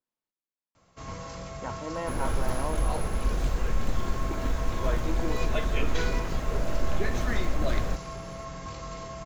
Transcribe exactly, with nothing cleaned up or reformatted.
อยากให้แม่พักแล้ว